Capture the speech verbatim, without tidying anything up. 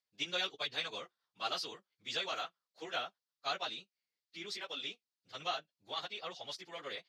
দীনদয়াল উপাধ্যায় নগৰ, বালাছোৰ, বিজয়ৱাড়া, খুৰ্দা, কাৰপালি, তিৰুচিৰাপল্লী, ধনবাদ, গুৱাহাটী আৰু সমষ্টিপুৰৰ দৰে